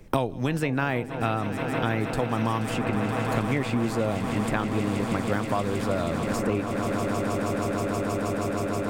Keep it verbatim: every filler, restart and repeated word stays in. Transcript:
Oh, Wednesday night, um, I told my mom she can come here. She was uh, in town dealing with my grandfather's uh, estate.